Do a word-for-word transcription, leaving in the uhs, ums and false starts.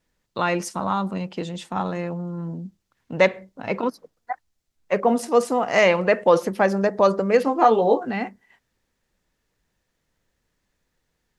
Lá eles falavam, e aqui a gente fala, é um. um dep- É como se, é como se fosse um, é, um depósito. Você faz um depósito do mesmo valor, né?